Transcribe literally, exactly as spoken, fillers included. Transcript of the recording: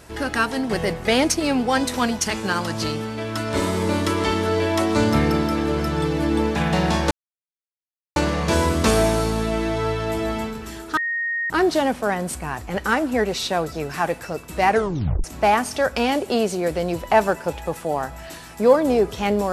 Cook oven with Advantium one twenty technology. I'm Jennifer Enscott, and I'm here to show you how to cook better, faster, and easier than you've ever cooked before. Your new Kenmore